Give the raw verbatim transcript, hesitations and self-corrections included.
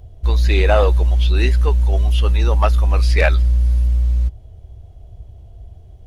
considerado como su disco con un sonido más comercial.